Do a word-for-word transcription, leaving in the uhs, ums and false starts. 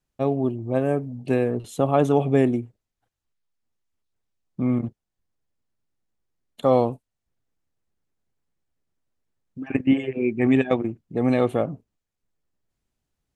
أول بلد آه، الصراحة عايز أروح بالي. امم اه بالي دي جميلة أوي، جميلة أوي فعلا.